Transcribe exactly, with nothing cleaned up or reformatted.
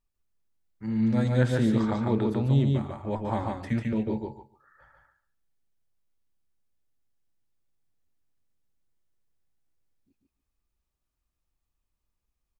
嗯，那应该是一个韩国的综艺吧，我好像听说过。